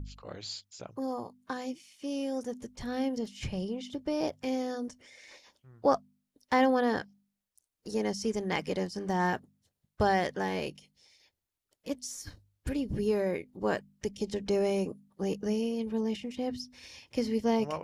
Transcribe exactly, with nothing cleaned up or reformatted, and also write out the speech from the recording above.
of course. So Well, I feel that the times have changed a bit, and mm, well, I don't want to, you know, see the negatives in that, but like, it's pretty weird what the kids are doing lately in relationships, because we've like, what